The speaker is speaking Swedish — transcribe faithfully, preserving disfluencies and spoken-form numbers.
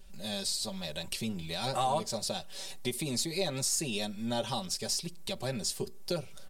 som är den kvinnliga. Ja. Liksom så här. Det finns ju en scen när han ska slicka på hennes fötter.